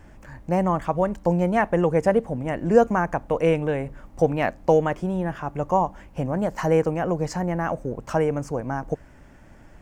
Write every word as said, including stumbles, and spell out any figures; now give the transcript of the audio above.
แน่นอนครับเพราะตรงนี้เนี่ยเป็นโลเคชั่นที่ผมเนี่ยเลือกมากับตัวเองเลยผมเนี่ยโตมาที่นี่นะครับแล้วก็เห็นว่าเนี่ยทะเลตรงนี้โลเคชั่นเนี้ยนะโอ้โหทะเลมันสวยมาก